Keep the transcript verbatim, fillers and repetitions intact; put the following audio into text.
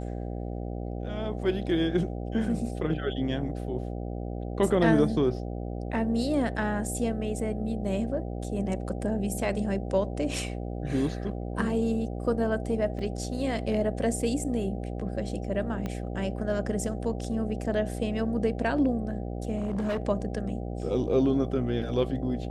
Ah, pode crer. Frajolinha, é muito fofo. Qual que é o nome das A, suas? a minha, a siamesa é Minerva, que na época eu tava viciada em Harry Potter. Justo. Aí, quando ela teve a pretinha, eu era pra ser Snape, porque eu achei que era macho. Aí, quando ela cresceu um pouquinho, eu vi que era fêmea, eu mudei pra Luna, que é do Harry Potter também. A, a Luna também, a Love Good.